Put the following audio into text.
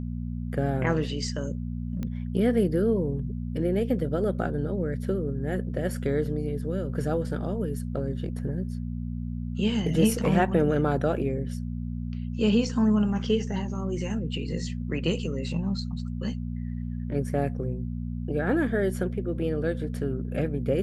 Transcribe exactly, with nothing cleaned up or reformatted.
God. Allergies suck. Yeah, they do. And then they can develop out of nowhere too. And that, that scares me as well because I wasn't always allergic to nuts. Yeah. It just it happened in my adult years. Yeah, he's the only one of my kids that has all these allergies. It's ridiculous, you know? So I was like, what? Exactly. Yeah, I done heard some people being allergic to everyday